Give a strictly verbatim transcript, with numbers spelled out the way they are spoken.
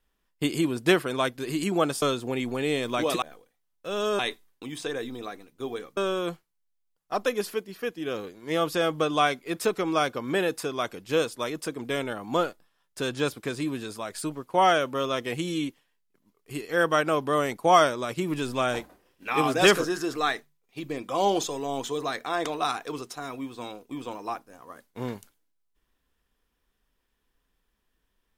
he he was different. Like the, he, he won the Suns when he went in. Like, well, like, uh, like when you say that, you mean like in a good way? Or uh, I think it's fifty-fifty though. You know what I'm saying? But like it took him like a minute to like adjust. Like it took him down there a month to adjust because he was just like super quiet, bro. Like and he, he everybody know, bro, ain't quiet. Like he was just like, nah, it was that's because it's just like he been gone so long. So it's like I ain't gonna lie. It was a time we was on we was on a lockdown, right? Mm.